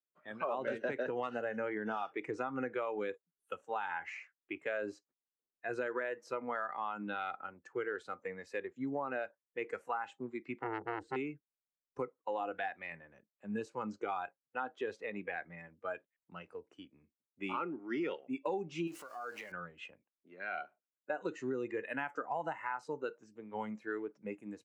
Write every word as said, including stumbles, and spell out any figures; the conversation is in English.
And oh, I'll man. just pick the one that I know you're not, because I'm going to go with The Flash. Because as I read somewhere on uh, on Twitter or something, they said if you want to make a Flash movie people will see, put a lot of Batman in it. And this one's got not just any Batman, but Michael Keaton. The Unreal. The O G for our generation. Yeah. That looks really good. And after all the hassle that has been going through with making this